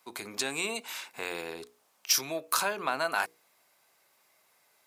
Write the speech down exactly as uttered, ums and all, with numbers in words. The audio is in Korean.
굉장히 에, 주목할 만한 아